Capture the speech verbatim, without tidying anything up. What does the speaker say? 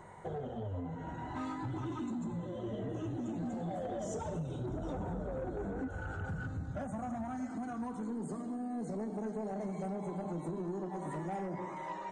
Buenas noches, ¿cómo estamos? Saludos por ahí toda la raza esta noche, parte del saludo duro, más salgado.